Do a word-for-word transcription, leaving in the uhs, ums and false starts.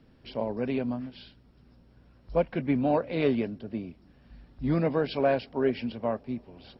already among us? What could be more alien to the universal aspirations of our peoples